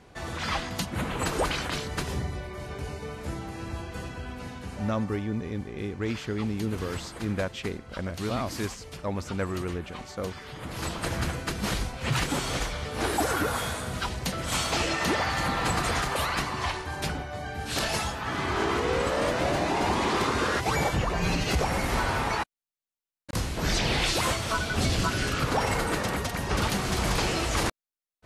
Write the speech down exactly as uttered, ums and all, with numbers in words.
number in, in a ratio in the universe in that shape, and it really wow. exists almost in every religion. So